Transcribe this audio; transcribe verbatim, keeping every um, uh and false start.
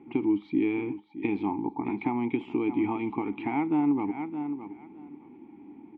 روسیه اعزام بکنن، کما اینکه سوئدی ها این کارو کردن و